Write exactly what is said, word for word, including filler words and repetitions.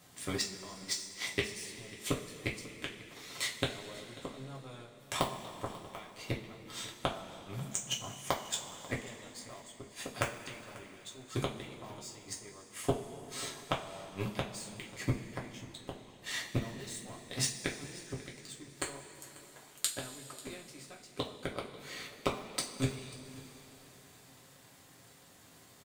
First artist, it's float, it's now uh, we've got another partner right back here. Um, again, that starts with uh, D W. It's also got the R C zero four um, and some communication board. Now this one is a bit different because we've got uh, we've got the anti-static logo, but the